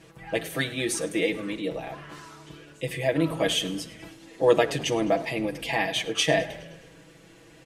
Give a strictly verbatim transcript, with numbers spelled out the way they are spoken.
like free use of the Ava Media Lab. If you have any questions or would like to join by paying with cash or check,